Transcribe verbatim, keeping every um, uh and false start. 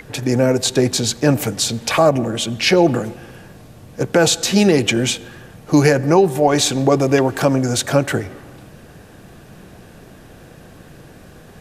to the United States as infants and toddlers and children, at best teenagers, who had no voice in whether they were coming to this country.